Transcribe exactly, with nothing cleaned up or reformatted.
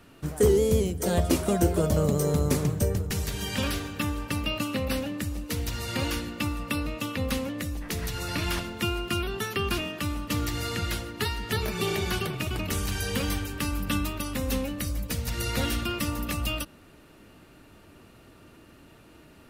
కాటి కొడుకును